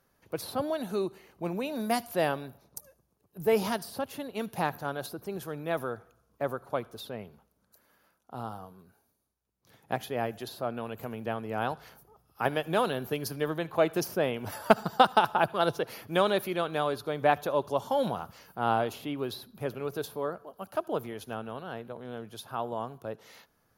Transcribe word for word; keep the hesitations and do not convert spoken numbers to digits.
but someone who, when we met them, they had such an impact on us that things were never, ever quite the same. Um, actually, I just saw Nona coming down the aisle. I met Nona, and things have never been quite the same. I want to say, Nona, if you don't know, is going back to Oklahoma. Uh, she was has been with us for a couple of years now, Nona. I don't remember just how long, but